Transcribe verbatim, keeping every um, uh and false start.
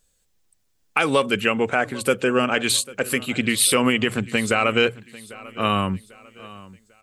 I love the jumbo package that they run. I just I think you could do so many different things out of it. Um,